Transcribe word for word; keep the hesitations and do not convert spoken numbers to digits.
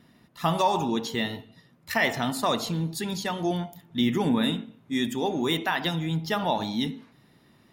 唐高祖遣太常少卿真襄公李仲文与左武卫大将军姜宝仪